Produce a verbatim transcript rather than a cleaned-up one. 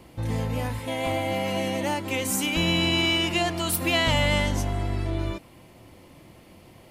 De viajera que sigue tus pies.